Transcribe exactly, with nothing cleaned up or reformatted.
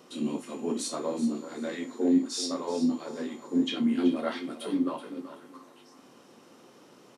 فقل سلام علیکم. السلام علیکم جمیعا و رحمت الله.